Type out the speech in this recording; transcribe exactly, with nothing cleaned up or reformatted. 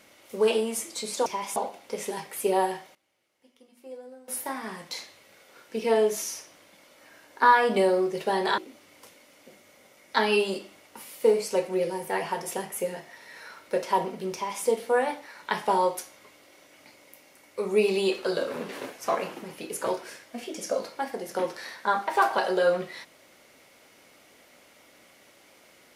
ways to stop, stop dyslexia, making you feel a little sad, because I know that when I, I first like realised I had dyslexia but hadn't been tested for it, I felt really alone. Sorry, my feet is cold. My feet is cold. My foot is cold. Um, I felt quite alone.